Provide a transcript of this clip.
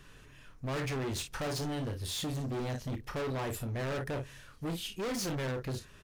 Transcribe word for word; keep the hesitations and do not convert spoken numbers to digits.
Marjorie is president of the Susan B. Anthony Pro-Life America, which is America's